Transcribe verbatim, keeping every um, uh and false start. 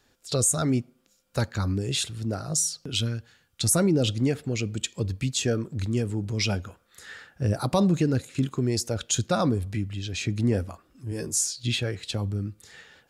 czasami taka myśl w nas, że czasami nasz gniew może być odbiciem gniewu Bożego. A Pan Bóg jednak w kilku miejscach czytamy w Biblii, że się gniewa. Więc dzisiaj chciałbym